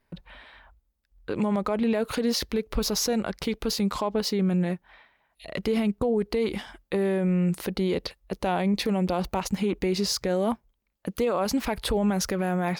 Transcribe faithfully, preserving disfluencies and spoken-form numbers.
må man godt lige lave kritisk blik på sig selv og kigge på sin krop og sige, men øh, er det her en god idé? Øhm, fordi at, at der er ingen tvivl om, der er også bare sådan helt basic skader. At det er jo også en faktor, man skal være